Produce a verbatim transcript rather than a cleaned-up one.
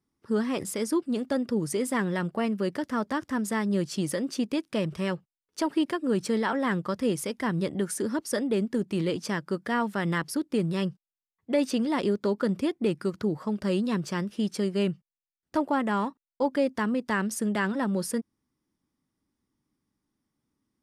hứa hẹn sẽ giúp những tân thủ dễ dàng làm quen với các thao tác tham gia nhờ chỉ dẫn chi tiết kèm theo. Trong khi các người chơi lão làng có thể sẽ cảm nhận được sự hấp dẫn đến từ tỷ lệ trả cược cao và nạp rút tiền nhanh. Đây chính là yếu tố cần thiết để cược thủ không thấy nhàm chán khi chơi game. Thông qua đó, OK tám mươi tám xứng đáng là một sân